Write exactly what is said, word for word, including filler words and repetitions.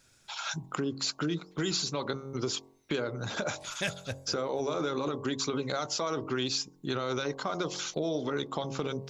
Greeks, Greek, Greece is not going to disappear. So although there are a lot of Greeks living outside of Greece, you know, they're kind of all very confident